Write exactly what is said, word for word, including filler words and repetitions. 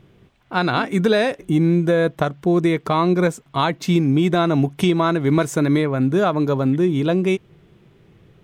ஆனால் இதில் இந்த தற்போதைய காங்கிரஸ் ஆட்சியின் மீதான முக்கியமான விமர்சனமே வந்து அவங்க வந்து இலங்கை